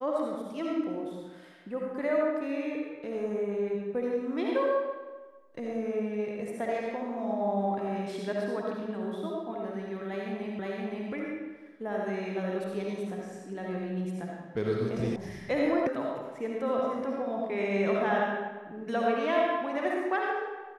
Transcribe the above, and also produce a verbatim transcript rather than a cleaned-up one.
todos los tiempos. Yo creo que eh, primero eh, estaría como eh, Shigatsu wa Kimi no Uso o la de Your Lie in April, la de, la de los pianistas y la violinista. Pero es, es, es muy top. Siento, siento como que, o sea, lo vería muy de vez en cuando,